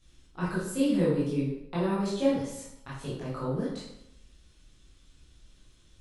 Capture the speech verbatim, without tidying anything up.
I could see her with you, and I was jealous, I think they call it.